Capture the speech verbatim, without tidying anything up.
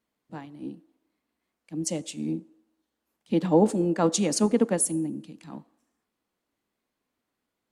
拜你，感謝主，祈禱奉救主耶穌基督嘅聖靈祈求。